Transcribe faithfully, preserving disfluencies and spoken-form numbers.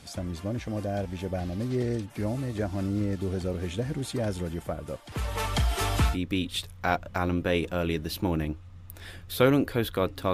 هستم میزبان شما در ویژه برنامه جام جهانی دو هزار و هجده روسیه از رادیو فردا. Be beached at Allen Bay earlier this morning. Solent Coast Guard